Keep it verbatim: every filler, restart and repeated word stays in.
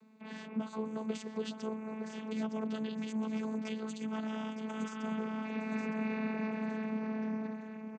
Ma fu un nome supposto, una porta nel mismo avión que los llevará a la estación.